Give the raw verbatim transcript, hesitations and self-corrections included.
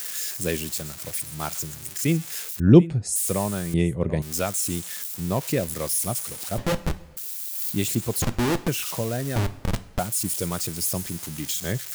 Zajrzyjcie na profil Marty na LinkedIn lub stronę jej organizacji nokia wrocław kropka p l. Jeśli potrzebujecie szkolenia w temacie wystąpień publicznych,